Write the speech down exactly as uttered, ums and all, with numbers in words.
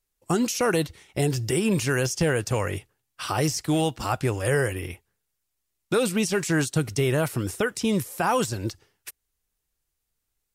uncharted and dangerous territory, high school popularity. Those researchers took data from thirteen thousand